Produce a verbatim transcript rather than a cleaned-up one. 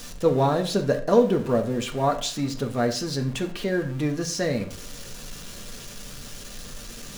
The wives of the elder brothers watched these devices and took care to do the same.